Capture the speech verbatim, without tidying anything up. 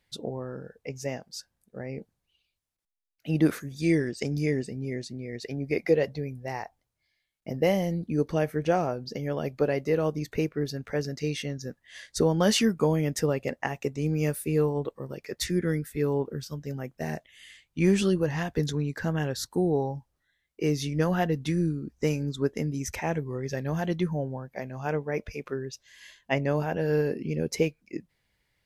or exams, right? And you do it for years and years and years and years, and you get good at doing that. And then you apply for jobs and you're like, but I did all these papers and presentations. And so unless you're going into like an academia field or like a tutoring field or something like that, usually what happens when you come out of school is you know how to do things within these categories. I know how to do homework. I know how to write papers. I know how to, you know, take